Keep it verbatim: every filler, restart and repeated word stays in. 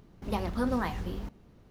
อยากจะเพิ่มตรงไหนคะพี่